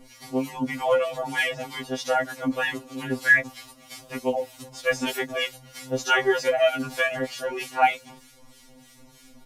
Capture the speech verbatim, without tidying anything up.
We'll be going over ways in which a striker can play when it's very difficult. Specifically, the striker is going to have a defender extremely tight.